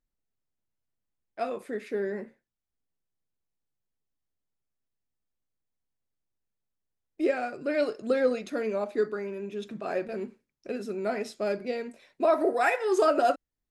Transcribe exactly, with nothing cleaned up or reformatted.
Oh, for sure. Yeah, literally, literally turning off your brain and just vibing. It is a nice vibe game. Marvel Rivals on the